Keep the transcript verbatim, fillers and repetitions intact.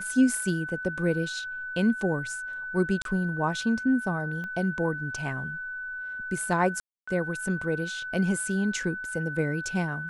You see that the British, in force, were between Washington's army and Bordentown. Besides, there were some British and Hessian troops in the very town.